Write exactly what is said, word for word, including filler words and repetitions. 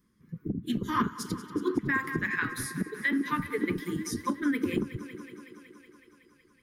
He paused, looked back at the house, but then pocketed the keys, opened the gate.